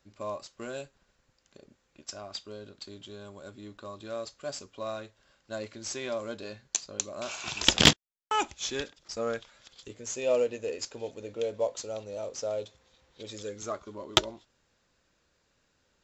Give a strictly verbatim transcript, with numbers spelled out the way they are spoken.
import spray, get guitar spray dot t j, whatever you called yours, press apply. Now you can see already, sorry about that, you can see, ah, shit, sorry, you can see already that it's come up with a grey box around the outside, which is exactly what we want.